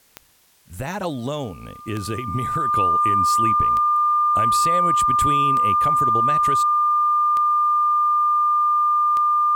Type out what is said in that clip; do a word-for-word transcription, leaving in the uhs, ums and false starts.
That alone is a miracle in sleeping. I'm sandwiched between a comfortable mattress